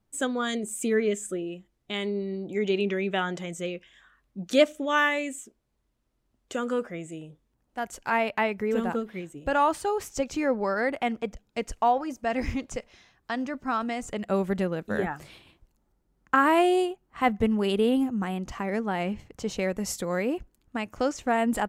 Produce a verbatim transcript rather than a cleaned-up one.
someone seriously and you're dating during Valentine's Day, gift-wise, don't go crazy. That's I, I agree don't with that. Don't go crazy. But also stick to your word, and it it's always better to under-promise and over-deliver. Yeah. I have been waiting my entire life to share this story. My close friends at